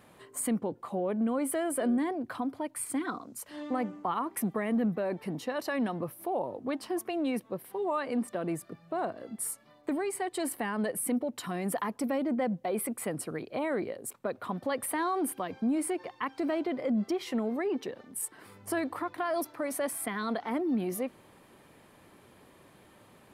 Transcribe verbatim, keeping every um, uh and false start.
simple chord noises, and then complex sounds, like Bach's Brandenburg Concerto number four, which has been used before in studies with birds. The researchers found that simple tones activated their basic sensory areas, but complex sounds, like music, activated additional regions. So crocodiles process sound and music